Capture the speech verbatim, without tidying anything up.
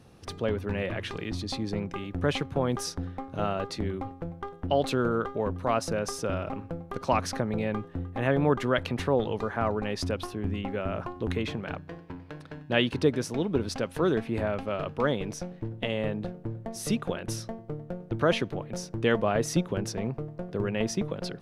to play with Renee, actually, is just using the pressure points uh, to alter or process uh, the clocks coming in, and having more direct control over how Renee steps through the uh, location map. Now you could take this a little bit of a step further if you have uh, brains and sequence the pressure points, thereby sequencing the Renee sequencer.